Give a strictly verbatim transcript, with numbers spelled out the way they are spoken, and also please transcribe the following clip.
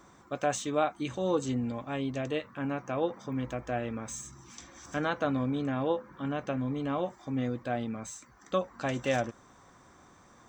私は異邦人の間であなたを褒めたたえます。あなたの皆を、あなたの皆を褒め歌います。と書いてある。